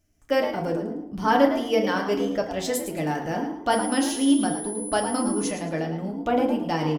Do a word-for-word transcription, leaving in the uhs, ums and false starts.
ಕರ್ ಅವರು ಭಾರತೀಯ ನಾಗರಿಕ ಪ್ರಶಸ್ತಿಗಳಾದ ಪದ್ಮಶ್ರೀ ಮತ್ತು ಪದ್ಮಭೂಷಣಗಳನ್ನು ಪಡೆದಿದ್ದಾರೆ.